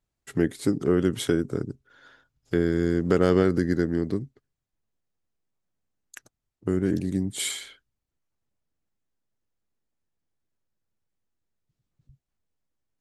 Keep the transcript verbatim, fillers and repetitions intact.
Düşmek için öyle bir şeydi hani. Ee, beraber de giremiyordun. Böyle ilginç.